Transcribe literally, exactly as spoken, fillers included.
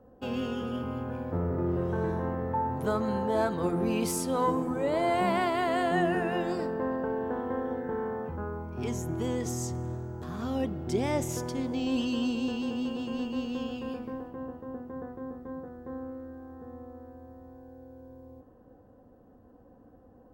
The memory so rare. Is this our destiny?